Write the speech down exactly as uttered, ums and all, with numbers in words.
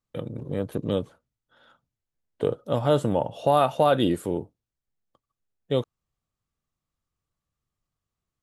嗯，没有没有，对，哦，还有什么花花里服？